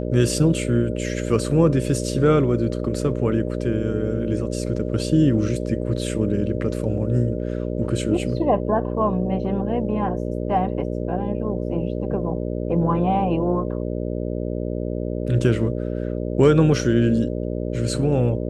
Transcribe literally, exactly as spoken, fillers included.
Mais sinon, tu, tu vas souvent à des festivals ou à des trucs comme ça pour aller écouter euh, les artistes que tu apprécies ou juste t'écoutes sur les, les plateformes en ligne ou que sur Juste YouTube? sur les plateformes, mais j'aimerais bien assister à un festival un jour. C'est juste que bon, les moyens et autres. Ok, je vois. Ouais, non, moi je suis, je vais souvent en-